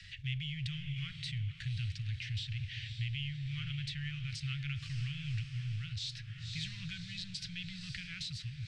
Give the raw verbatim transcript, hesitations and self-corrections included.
Maybe you don't want to conduct electricity. Maybe you want a material that's not going to corrode or rust. These are all good reasons to maybe look at acetone.